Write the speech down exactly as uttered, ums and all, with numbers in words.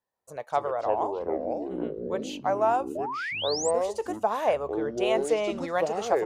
a cover at all, mm-hmm. which I love. Which I love. It was just a good vibe. Like, we were dancing, we rented the shuffle